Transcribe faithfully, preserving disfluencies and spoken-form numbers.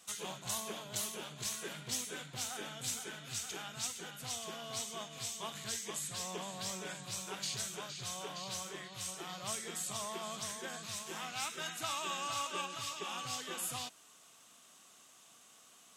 با آدم بوده بس کرم تاقا ما خیلی ساله نقش نداریم برای ساله کرم تاقا برای ساله